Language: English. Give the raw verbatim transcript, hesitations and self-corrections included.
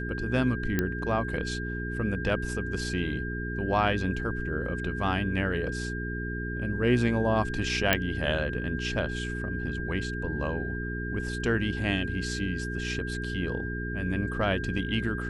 but to them appeared Glaucus from the depths of the sea, the wise interpreter of divine Nereus, and raising aloft his shaggy head and chest from his waist below, with sturdy hand he seized the ship's keel, and then cried to the eager crew